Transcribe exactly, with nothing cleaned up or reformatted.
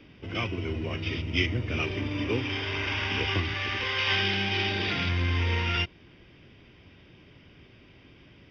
Cabo de U H llega Canal veintidós, Los Ángeles.